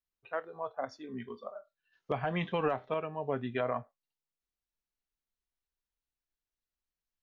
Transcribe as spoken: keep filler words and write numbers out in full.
عملکرد ما تأثیر می‌گذارد و همینطور رفتار ما با دیگران.